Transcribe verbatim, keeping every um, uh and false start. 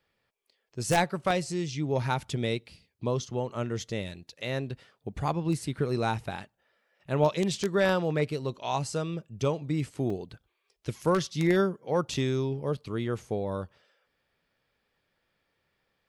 The sacrifices you will have to make, most won't understand and will probably secretly laugh at. And while Instagram will make it look awesome, don't be fooled. The first year or two or three or four